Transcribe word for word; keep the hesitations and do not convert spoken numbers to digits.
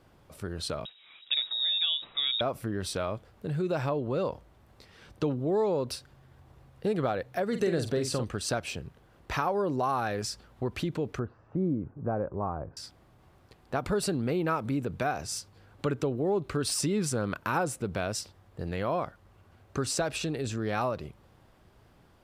for yourself, out for yourself, then who the hell will? The world, think about it, everything, everything is based, based on perception. Power lies where people perceive that it lies. That person may not be the best, but if the world perceives them as the best, then they are. Perception is reality.